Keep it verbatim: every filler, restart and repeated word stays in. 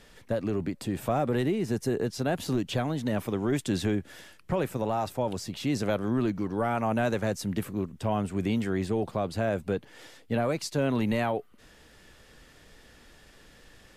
that little bit too far. But it is. It's a, it's an absolute challenge now for the Roosters, who probably for the last five or six years have had a really good run. I know they've had some difficult times with injuries. All clubs have. But, you know, externally now...